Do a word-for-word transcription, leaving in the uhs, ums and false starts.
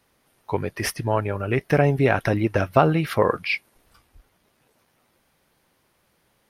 Come testimonia una lettera inviatagli da Valley Forge.